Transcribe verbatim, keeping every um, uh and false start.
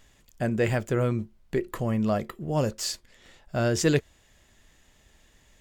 and they have their own Bitcoin-like wallets. Uh, Zilliqa